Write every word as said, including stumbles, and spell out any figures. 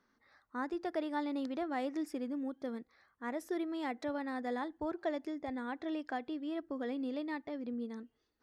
ஆதித்த கரிகாலனை விட வயதில் சிறிது மூத்தவன். அரசுரிமை அற்றவனாதலால் போர்க்களத்தில் தன் ஆற்றலை காட்டி வீரப்புகழை நிலைநாட்ட விரும்பினான்.